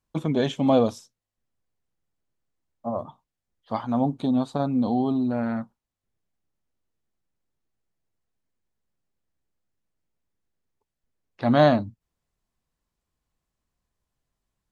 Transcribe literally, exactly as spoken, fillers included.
الدولفين بيعيش في المية بس. اه. فاحنا ممكن مثلا نقول آه، كمان.